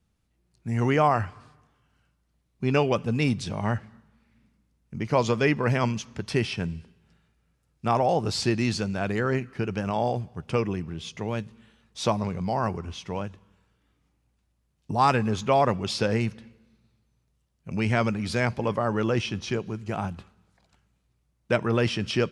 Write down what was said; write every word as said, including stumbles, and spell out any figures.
And here we are. We know what the needs are. And because of Abraham's petition, not all the cities in that area, could have been all, were totally destroyed. Sodom and Gomorrah were destroyed. Lot and his daughter were saved. And we have an example of our relationship with God. That relationship